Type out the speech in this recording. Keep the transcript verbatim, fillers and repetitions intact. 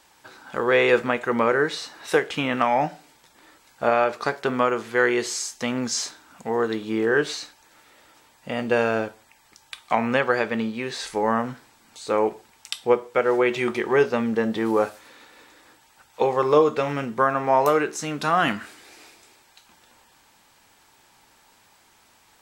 array of micromotors, thirteen in all. Uh, I've collected them out of various things over the years, and uh, I'll never have any use for them. So what better way to get rid of them than to uh, overload them and burn them all out at the same time.